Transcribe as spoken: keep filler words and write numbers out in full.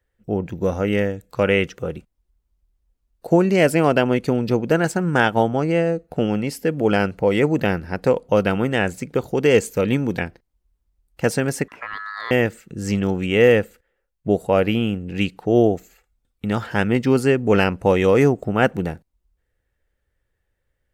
اردوگاه‌های کار اجباری. کلی از این آدمایی که اونجا بودن اصلا مقامای کمونیست بلندپایه بودن، حتی آدمای نزدیک به خود استالین بودن. کسایی مثل اف، زینوویف، بخارین، ریکوف، اینا همه جزء بلندپایه‌های حکومت بودن.